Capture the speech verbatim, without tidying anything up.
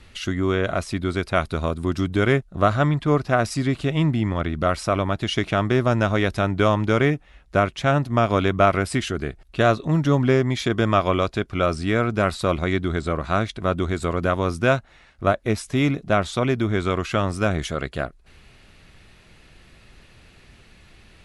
شیوع اسیدوز تحت حاد وجود داره و همینطور تأثیری که این بیماری بر سلامت شکمبه و نهایتاً دام داره در چند مقاله بررسی شده که از اون جمله میشه به مقالات پلازیر در سالهای دو هزار و هشت و دو هزار و دوازده و استیل در سال دو هزار و شانزده اشاره کرد.